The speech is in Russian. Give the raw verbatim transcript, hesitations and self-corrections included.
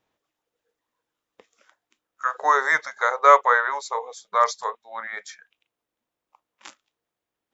какой вид и когда появился в государствах двуречья